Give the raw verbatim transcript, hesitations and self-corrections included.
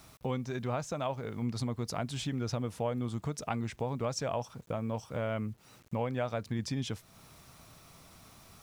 Und äh, du hast dann auch, um das nochmal kurz anzuschieben, das haben wir vorhin nur so kurz angesprochen, du hast ja auch dann noch ähm, neun Jahre als medizinischer